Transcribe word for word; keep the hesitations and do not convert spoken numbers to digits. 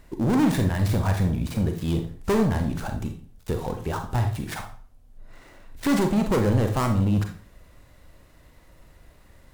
无论是男性还是女性的基因都难以传递，最后两败俱伤。这就逼迫人类发明了一种